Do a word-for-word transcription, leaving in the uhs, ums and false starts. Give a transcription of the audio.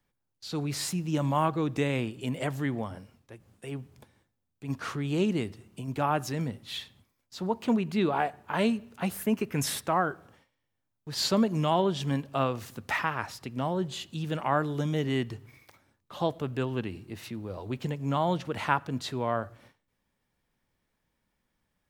So we see the Imago Dei in everyone, that they've been created in God's image. So what can we do? I, I, I think it can start with some acknowledgement of the past, acknowledge even our limited culpability, if you will. We can acknowledge what happened to our